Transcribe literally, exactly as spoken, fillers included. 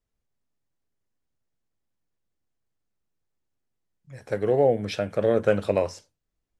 تجربة ومش هنكررها تاني خلاص.